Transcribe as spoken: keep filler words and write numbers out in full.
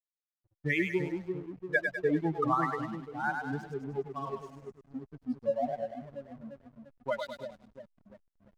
they will, that they will rely on God, and this is a little question.